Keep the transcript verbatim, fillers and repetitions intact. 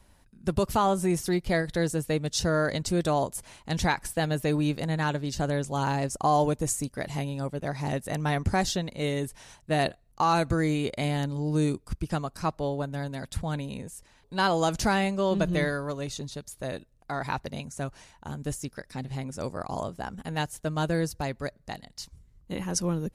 The book follows these three characters as they mature into adults and tracks them as they weave in and out of each other's lives, all with a secret hanging over their heads. And my impression is that Aubrey and Luke become a couple when they're in their twenties. Not a love triangle, but mm-hmm. they're relationships that are happening. So um, the secret kind of hangs over all of them. And that's The Mothers by Brit Bennett. It has one of the